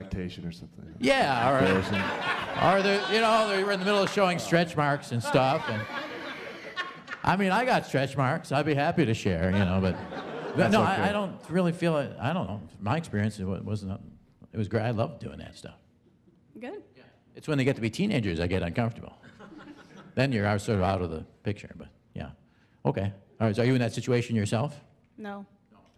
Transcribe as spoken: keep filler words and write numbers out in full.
lactation or something. Yeah, or, or they're, you know, they're in the middle of showing stretch marks and stuff. And I mean, I got stretch marks. I'd be happy to share, you know, but no, okay. I, I don't really feel it. I don't know. My experience, it wasn't. It was great. I loved doing that stuff. Good. Yeah. It's when they get to be teenagers I get uncomfortable. Then you're sort of out of the picture. But yeah, okay. All right. So are you in that situation yourself? No.